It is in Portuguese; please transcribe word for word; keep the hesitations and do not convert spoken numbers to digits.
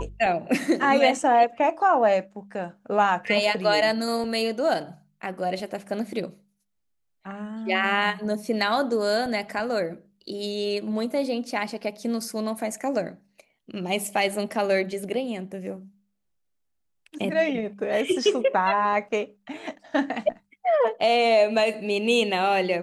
Então, Aí, não é. essa época é qual época? Lá, que é Aí agora frio. no meio do ano. Agora já tá ficando frio. Já Ah, no final do ano é calor. E muita gente acha que aqui no sul não faz calor. Mas faz um calor desgranhento, viu? É, esgranhito, esse sotaque. é, mas menina, olha.